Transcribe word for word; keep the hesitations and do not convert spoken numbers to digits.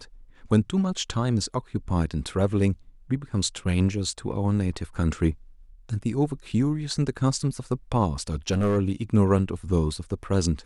fact, when too much time is occupied in traveling, we become strangers to our native country, and the over-curious in the customs of the past are generally ignorant of those of the present.